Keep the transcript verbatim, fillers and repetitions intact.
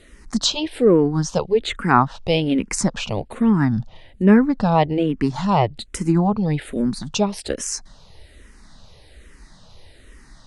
The chief rule was that witchcraft being an exceptional crime, no regard need be had to the ordinary forms of justice.